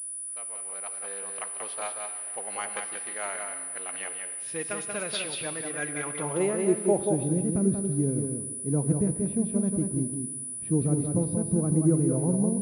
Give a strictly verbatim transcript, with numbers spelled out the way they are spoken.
Pour poder hacer otras cosas un poco más específicas en, en la nieve. Cette installation permet d'évaluer en temps réel les forces générées par le skieur et leurs répercussions sur la technique, chose indispensable pour améliorer le rendement